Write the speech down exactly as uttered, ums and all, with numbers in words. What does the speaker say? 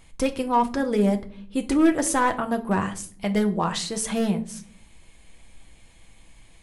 Taking off the lid, he threw it aside on the grass and then washed his hands.